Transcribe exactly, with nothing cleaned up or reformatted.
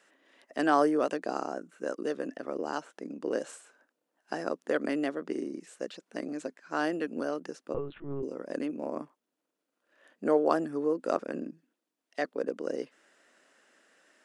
and all you other gods that live in everlasting bliss. I hope there may never be such a thing as a kind and well-disposed ruler any more, nor one who will govern equitably.